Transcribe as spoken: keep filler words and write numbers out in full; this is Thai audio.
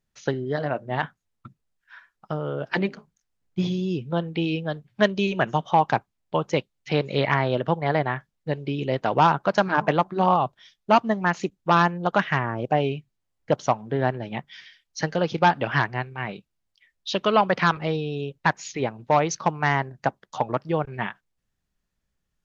ซื้ออะไรแบบเนี้ยเอออันนี้ก็ดีเงินดีเงินเงินดีเหมือนพอๆกับโปรเจกต์เทรน เอ ไอ อไออะไรพวกเนี้ยเลยนะเงินดีเลยแต่ว่าก็จะมาเป็นรอบๆรอบหนึ่งมาสิบวันแล้วก็หายไปเกือบสองเดือนอะไรเงี้ยฉันก็เลยคิดว่าเดี๋ยวหางานใหม่ฉันก็ลองไปทำไอ้อัดเสียง voice command กับของรถยนต์น่ะ